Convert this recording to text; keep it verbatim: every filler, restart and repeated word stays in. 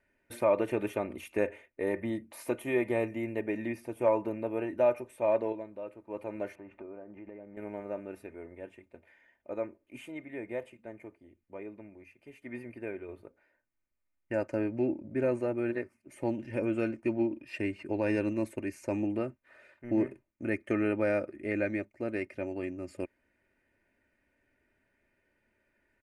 sahada çalışan işte e, bir statüye geldiğinde belli bir statü aldığında böyle daha çok sahada olan daha çok vatandaşla işte öğrenciyle yan yana olan adamları seviyorum gerçekten. Adam işini biliyor gerçekten çok iyi. Bayıldım bu işe. Keşke bizimki de öyle olsa. Ya tabii bu biraz daha böyle son ya özellikle bu şey olaylarından sonra İstanbul'da Hı bu hı. rektörlere bayağı eylem yaptılar ya Ekrem olayından sonra.